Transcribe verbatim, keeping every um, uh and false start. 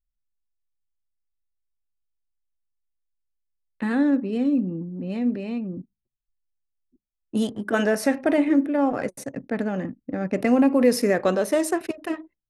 Ah, bien, bien, bien. Y, y cuando haces, por ejemplo, es- perdona, ya va, que tengo una curiosidad, cuando haces esas fiestas